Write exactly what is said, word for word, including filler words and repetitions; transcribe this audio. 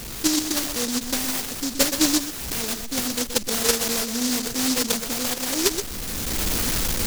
situación a las plantas que todavía van a alguna prenda ya sea la raíz,